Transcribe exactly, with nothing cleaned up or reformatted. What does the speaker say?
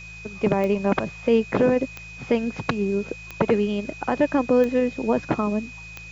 Dividing up a sacred singspiel between other composers was common.